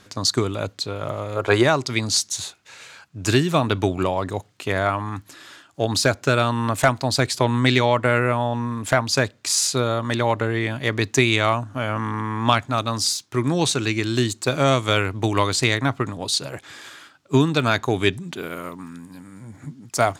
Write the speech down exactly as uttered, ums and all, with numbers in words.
skulle ett uh, rejält vinstdrivande bolag och um, omsätter en femton sexton miljarder och fem sex miljarder i ebitda. Um, marknadens prognoser ligger lite över bolagets egna prognoser. Under den här covid uh, så här,